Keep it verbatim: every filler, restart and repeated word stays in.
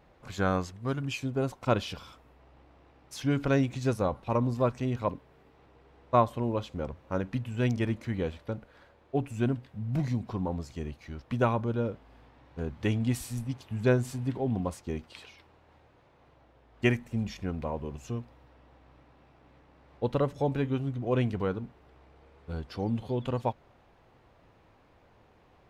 yapacağız. Bölüm işimiz biraz karışık. Siloyu falan yıkayacağız abi. Paramız varken yıkalım. Daha sonra uğraşmayalım. Hani bir düzen gerekiyor gerçekten. O düzeni bugün kurmamız gerekiyor. Bir daha böyle e, dengesizlik, düzensizlik olmaması gerekir. Gerektiğini düşünüyorum daha doğrusu. O tarafı komple gördüğünüz gibi o rengi boyadım. E, çoğunlukla o tarafa